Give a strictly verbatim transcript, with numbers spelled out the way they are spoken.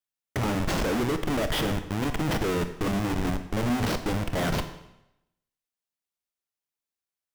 Find cellular connection reconfigured.